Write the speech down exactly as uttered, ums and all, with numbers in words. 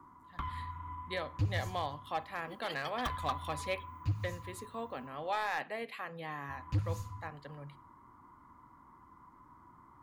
เดี๋ยวเนี่ยหมอขอถามก่อนนะว่าขอขอเช็คเป็นฟิสิกอลก่อนนะว่าได้ทานยาครบตามจำนวนที่